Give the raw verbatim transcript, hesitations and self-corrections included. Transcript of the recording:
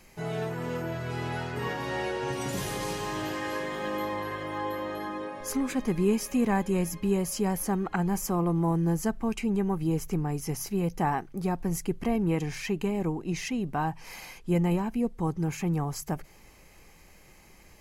Slušate vijesti radija S B S, ja sam Ana Solomon. Započinjemo vijestima iz svijeta. Japanski premijer Shigeru Ishiba je najavio podnošenje ostavke.